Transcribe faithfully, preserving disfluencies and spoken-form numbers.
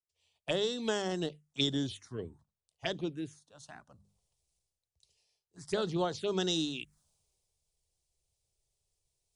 Amen. It is true. How could this just happen? This tells you why so many